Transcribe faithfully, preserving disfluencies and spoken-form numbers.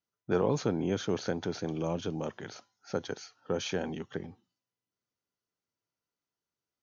There are also nearshore centers in larger markets, such as Russia and Ukraine.